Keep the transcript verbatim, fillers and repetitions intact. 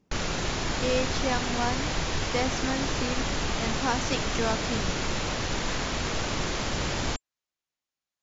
Teh Cheang Wan, Desmond Sim and Parsick Joaquim.